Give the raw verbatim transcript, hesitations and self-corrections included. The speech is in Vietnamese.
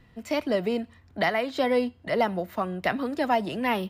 Ted Levine đã lấy Jerry để làm một phần cảm hứng cho vai diễn này.